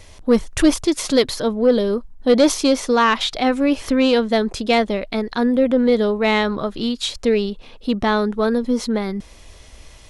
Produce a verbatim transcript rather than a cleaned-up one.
With twisted slips of willow, Odysseus lashed every three of them together, and under the middle ram of each three he bound one of his men.